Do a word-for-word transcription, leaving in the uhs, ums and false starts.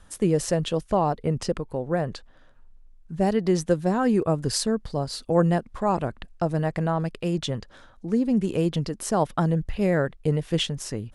It's the essential thought in typical rent, that it is the value of the surplus or net product of an economic agent, leaving the agent itself unimpaired in efficiency.